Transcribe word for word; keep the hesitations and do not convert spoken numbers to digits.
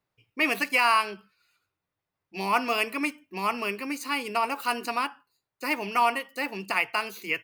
ไม่เหมือนสักอย่างหมอนเหมินก็ไม่หมอนเหมินก็ไม่ใช่นอนแล้วคันชะมัดจะให้ผมนอนได้จะให้ผมจ่ายตังค์เสีย